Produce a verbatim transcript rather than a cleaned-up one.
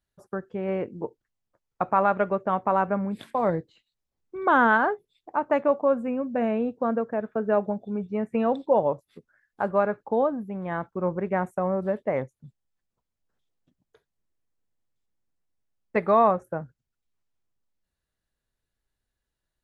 porque a palavra gotão é uma palavra muito forte. Mas até que eu cozinho bem e quando eu quero fazer alguma comidinha assim, eu gosto. Agora, cozinhar por obrigação eu detesto. Você gosta?